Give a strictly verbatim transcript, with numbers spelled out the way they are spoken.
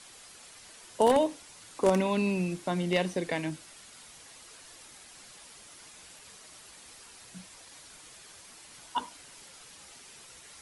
O con un familiar cercano.